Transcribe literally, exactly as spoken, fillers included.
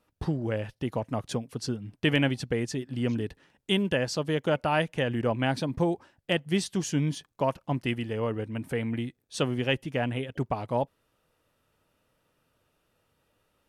Puha, det er godt nok tungt for tiden. Det vender vi tilbage til lige om lidt. Inden da, så vil jeg gøre dig, kære lytter, opmærksom på, at hvis du synes godt om det, vi laver i Redman Family, så vil vi rigtig gerne have, at du bakker op